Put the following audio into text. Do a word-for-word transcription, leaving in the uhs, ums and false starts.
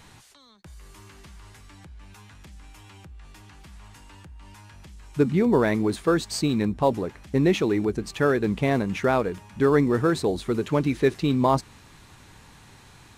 The boomerang was first seen in public, initially with its turret and cannon shrouded, during rehearsals for the twenty fifteen Moscow